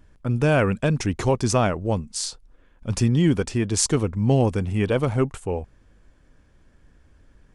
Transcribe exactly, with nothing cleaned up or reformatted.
and there an entry caught his eye at once, and he knew that he had discovered more than he had ever hoped for.